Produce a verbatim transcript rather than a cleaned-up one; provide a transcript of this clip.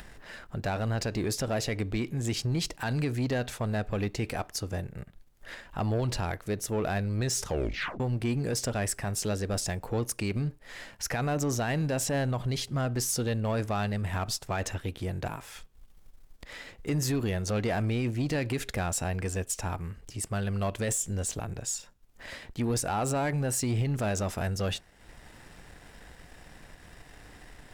Und darin hat er die Österreicher gebeten, sich nicht angewidert von der Politik abzuwenden. Am Montag wird es wohl ein Misstrauensvotum gegen Österreichs Kanzler Sebastian Kurz geben. Es kann also sein, dass er noch nicht mal bis zu den Neuwahlen im Herbst weiter regieren darf. In Syrien soll die Armee wieder Giftgas eingesetzt haben, diesmal im Nordwesten des Landes. Die U S A sagen, dass sie Hinweise auf einen solchen